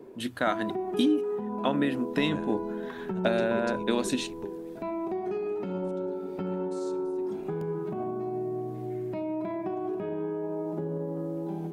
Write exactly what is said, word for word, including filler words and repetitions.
de carne. E, ao mesmo tempo, uh, eu assisti...